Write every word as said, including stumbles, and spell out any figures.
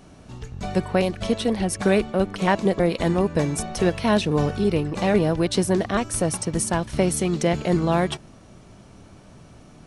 The quaint kitchen has great oak cabinetry and opens to a casual eating area which is an access to the south-facing deck and large